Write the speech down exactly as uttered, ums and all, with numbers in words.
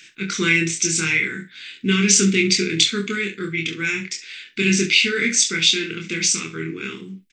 a client's desire, not as something to interpret or redirect, but as a pure expression of their sovereign will.